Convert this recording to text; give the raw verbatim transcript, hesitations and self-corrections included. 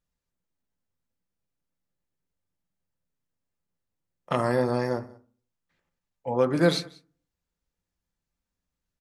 Aynen aynen. Olabilir.